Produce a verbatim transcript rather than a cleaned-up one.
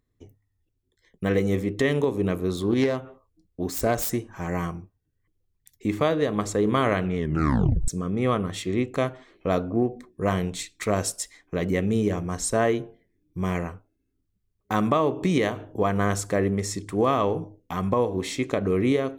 na lenye vitengo vinavyozuia usasi haramu. Hifadhi ya Masai Mara ni inasimamiwa na shirika la Group Ranch Trust la jamii ya Masai Mara, ambao pia wana askari misitu wao ambao hushika doria